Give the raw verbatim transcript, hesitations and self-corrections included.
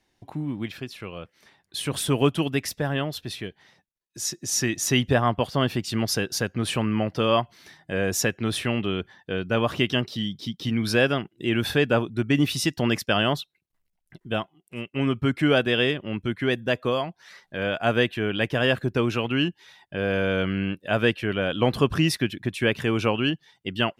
beaucoup, Wilfried, sur, sur ce retour d'expérience, parce que c'est, c'est, c'est hyper important, effectivement, cette, cette notion de mentor, euh, cette notion de, euh, d'avoir quelqu'un qui, qui, qui nous aide, et le fait de bénéficier de ton expérience. Ben, on, on ne peut que adhérer, on ne peut que être d'accord euh, avec euh, la carrière que tu as aujourd'hui, euh, avec la, l'entreprise que tu, que tu as créée aujourd'hui. Eh bien,